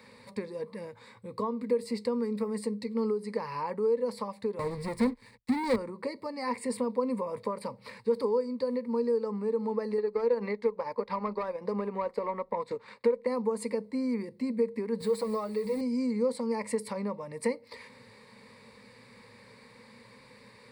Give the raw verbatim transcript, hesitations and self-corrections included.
Computer system information टेक्नोलोजीका hardware र सफ्टवेयरहरू जे छन् तिनीहरूकै पनि एक्सेसमा पनि भर पर्छ। जस्तो हो इन्टरनेट मैले ल मेरो मोबाइल लिएर गएर नेटवर्क भएको ठाउँमा गएँ भने त मैले मोबाइल चलाउन पाउँछु, तर त्यहाँ बसेका ती ती व्यक्तिहरू जोसँग अलरेडी नै योसँग एक्सेस छैन भने चाहिँ